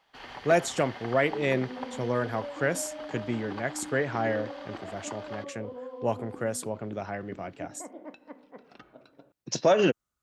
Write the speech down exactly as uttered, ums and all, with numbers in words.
Let's jump right in to learn how Chris could be your next great hire and professional connection. Welcome, Chris. Welcome to the Hire Me podcast. It's a pleasure.